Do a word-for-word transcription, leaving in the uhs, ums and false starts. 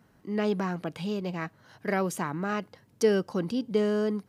ในบางประเทศนะคะเราสามารถเจอคนที่เดิน